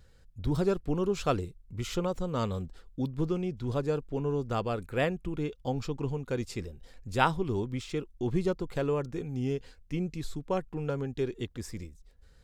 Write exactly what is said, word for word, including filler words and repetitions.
দুহাজার পনেরো সালে, বিশ্বনাথন আনন্দ উদ্বোধনী দুহাজার পনেরো দাবার গ্র্যান্ড ট্যুরে অংশগ্রহণকারী ছিলেন, যা হল বিশ্বের অভিজাত খেলোয়াড়দের নিয়ে তিনটি সুপার টুর্নামেন্টের একটি সিরিজ।